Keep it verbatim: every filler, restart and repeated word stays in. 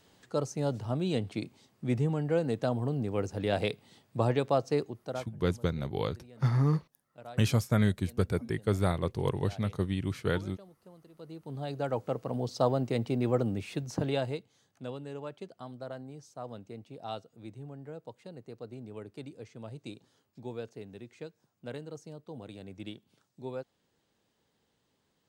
पुष्करसिंह धामी यांची विधिमंडळ नेता म्हणून निवड झाली आहे. भाजपाचे Sok benne volt. És aztán ők is betették az állatorvosnak a vírusverzőt. मुख्यमंत्रीपदी पुन्हा एकदा डॉक्टर प्रमोद सावंत यांची निवड निश्चित झाली आहे. नवनिर्वाचित आमदारांनी सावंत यांची आज विधिमंडळ पक्षनेतेपदी निवड केली अशी माहिती गोव्याचे निरीक्षक नरेंद्रसिंह तोमर यांनी दिली. गोव्यात